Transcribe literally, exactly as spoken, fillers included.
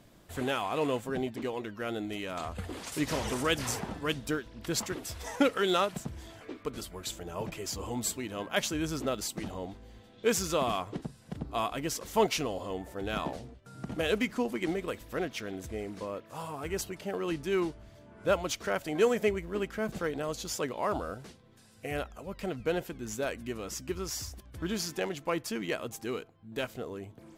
For now, I don't know if we're gonna need to go underground in the, uh, what do you call it, the red, red dirt district, or not. But this works for now. Okay, so home sweet home. Actually, this is not a sweet home. This is, uh, uh, I guess a functional home for now. Man, it'd be cool if we could make, like, furniture in this game, but, oh, I guess we can't really do that much crafting. The only thing we can really craft right now is just, like, armor. And what kind of benefit does that give us? It gives us, reduces damage by two? Yeah, let's do it. Definitely.